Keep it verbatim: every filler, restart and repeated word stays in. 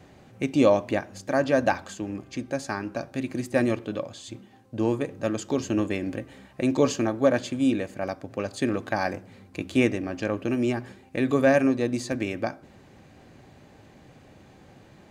Etiopia, strage ad Aksum, città santa per i cristiani ortodossi, dove dallo scorso novembre è in corso una guerra civile fra la popolazione locale, che chiede maggiore autonomia, e il governo di Addis Abeba,